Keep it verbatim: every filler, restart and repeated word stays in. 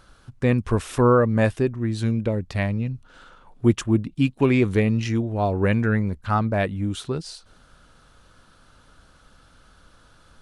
then prefer a method, resumed D'Artagnan, which would equally avenge you while rendering the combat useless?